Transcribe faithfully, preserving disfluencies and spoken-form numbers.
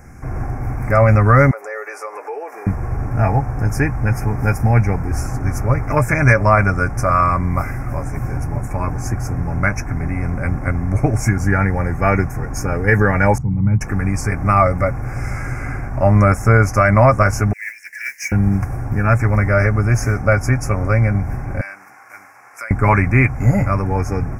go in the room and there it is on the board. And, oh well, that's it. That's what, that's my job this this week. I found out later that um, I think there's what five or six on my match committee, and, and, and Wolsey was the only one who voted for it. So everyone else on the match committee said no. But on the Thursday night they said, well, you're the coach, and you know if you want to go ahead with this, that's it, sort of thing. And, and, and thank God he did. Yeah. Otherwise I'd